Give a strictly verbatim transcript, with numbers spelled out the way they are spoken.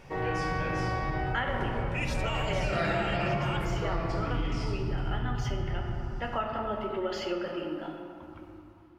Ara bé, l'assistència retribuïda en el centre d'acord amb la titulació que tinga.